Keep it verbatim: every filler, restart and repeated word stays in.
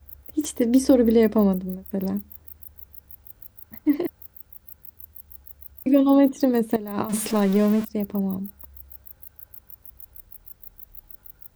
Hiç de bir soru bile yapamadım mesela. Trigonometri mesela asla geometri yapamam.